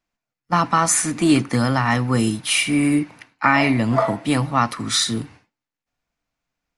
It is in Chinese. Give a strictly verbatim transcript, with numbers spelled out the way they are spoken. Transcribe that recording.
拉巴斯蒂德莱韦屈埃人口变化图示